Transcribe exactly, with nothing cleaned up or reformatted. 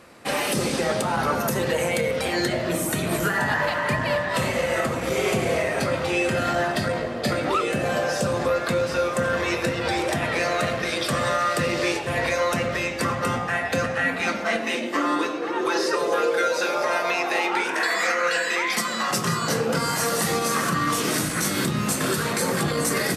Take that bottle to the head and let me see you fly. Hell yeah, break it up, break, break it up. Sober girls around me, they be acting like they drunk. They be acting like they drunk, acting, acting like they drunk. With, with sober girls around me, they be acting like they drunk.